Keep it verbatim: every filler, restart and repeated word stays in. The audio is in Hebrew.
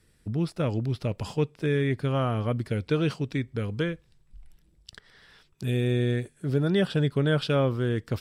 רובוסטה, רובוסטה פחות יקרה, הרביקה יותר איכותית בהרבה. ונניח שאני קונה עכשיו קפה,